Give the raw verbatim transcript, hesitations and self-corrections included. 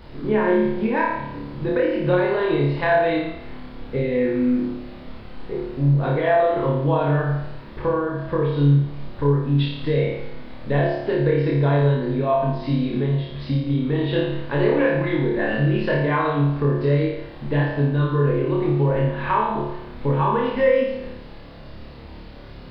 Yeah, you have, the basic guideline is having um, a gallon of water per person for each day. That's the basic guideline that you often see, see being mentioned, and I would agree with that. At least a gallon per day, that's the number that you're looking for. And how, for how many days?